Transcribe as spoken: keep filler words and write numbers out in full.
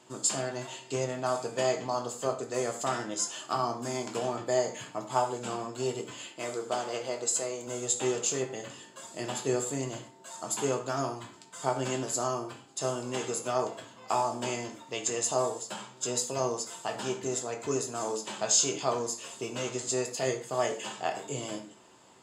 I'm turning, getting out the back, motherfucker, they a furnace. Oh man, going back, I'm probably gonna get it. Everybody had to say, nigga, still tripping. And I'm still finna, I'm still gone. Probably in the zone, telling niggas go. Oh man, they just hoes, just flows. I get this like Quiznos, like shit hoes. These niggas just take flight. I, and